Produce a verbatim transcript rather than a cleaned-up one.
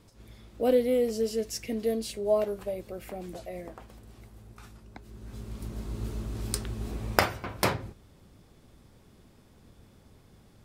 What it is, is it's condensed water vapor from the air.